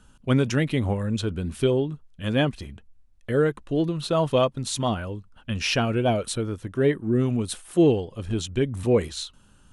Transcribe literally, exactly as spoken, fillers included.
When the drinking horns had been filled and emptied, Eric pulled himself up and smiled and shouted out so that the great room was full of his big voice.